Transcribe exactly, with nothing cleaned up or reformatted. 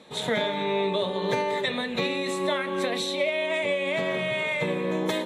Tremble and my knees start to shake.